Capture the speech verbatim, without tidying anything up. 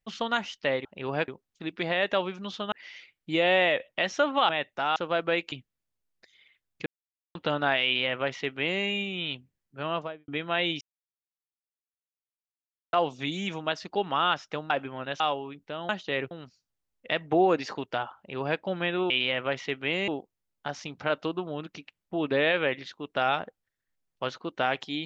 no Sonastério. Eu recomendo. Felipe Ret ao vivo no Sonastério. E é essa vibe, metal, essa vibe aí que, que eu tô contando aí. É, vai ser bem. Bem uma vibe bem mais ao vivo, mas ficou massa. Tem um vibe, mano. É sal, então, Sonastério. Hum, é boa de escutar. Eu recomendo. E é, vai ser bem assim pra todo mundo que puder, velho, escutar. Pode escutar aqui.